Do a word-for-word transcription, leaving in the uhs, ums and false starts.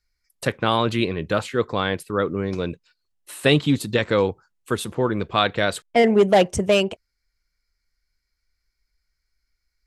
technology and industrial clients throughout New England. Thank you to Deco for supporting the podcast. And we'd like to thank